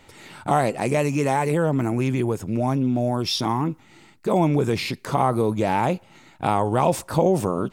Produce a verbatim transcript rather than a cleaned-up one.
All right, I got to get out of here. I'm going to leave you with one more song, going with a Chicago guy, uh, Ralph Covert.